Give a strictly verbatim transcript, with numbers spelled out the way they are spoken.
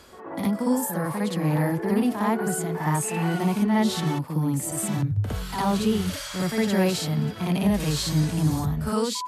and cools the refrigerator thirty-five percent faster than a conventional cooling system. L G, refrigeration and innovation in one. Koshu